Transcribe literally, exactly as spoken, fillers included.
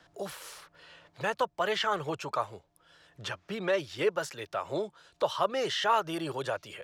उफ़, मैं तो परेशान हो चुका हूँ। जब भी मैं ये बस लेता हूँ तो हमेशा देरी हो जाती है।